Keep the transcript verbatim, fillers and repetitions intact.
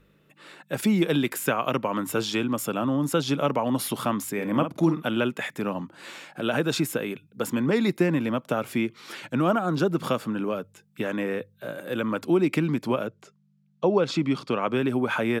في يقول لك الساعة أربعة منسجل مثلا ونسجل أربعة ونص وخمسة، يعني ما بكون قللت احترام. هلا هيدا شيء سئيل. بس من ميلي تاني اللي ما بتعرفيه إنه أنا عن جد بخاف من الوقت. يعني لما تقولي كلمة وقت أول شيء بيخطر عبالي هو حياة